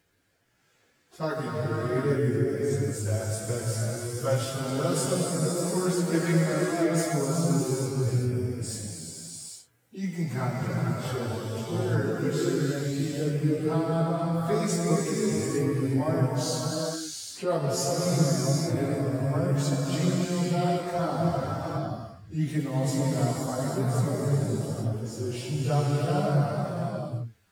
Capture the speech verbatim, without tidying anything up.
Talking creative aspects, professionalism, and of course giving exclusive. You can contact the show on Twitter, P W dot com, Facebook, and David Marks. Drop us an email at marks at gmail dot com. You can also now find us on position dot com.